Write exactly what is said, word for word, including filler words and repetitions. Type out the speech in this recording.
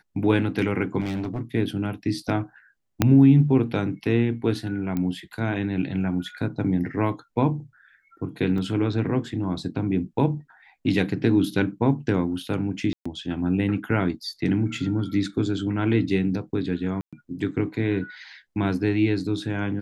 Bueno, te lo recomiendo porque es un artista muy importante pues en la música, en el, en la música también rock pop, porque él no solo hace rock, sino hace también pop. Y ya que te gusta el pop, te va a gustar muchísimo. Se llama Lenny Kravitz. Tiene muchísimos discos, es una leyenda, pues ya lleva, yo creo que más de diez doce años